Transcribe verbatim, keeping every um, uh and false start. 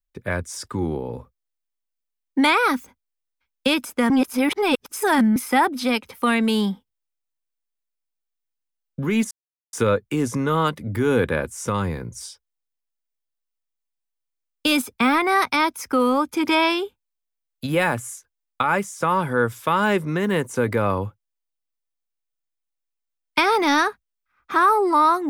at school. Math. It's the some subject for me. Risa is not good at science. Is Anna at school today? Yes, I saw her five minutes ago. Anna, how long